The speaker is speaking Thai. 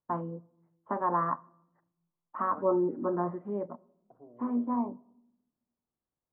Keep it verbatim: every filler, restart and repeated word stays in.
ไปสักการะพระบนบนดอยสุเทพอ่ะโอ้โหใช่ใช่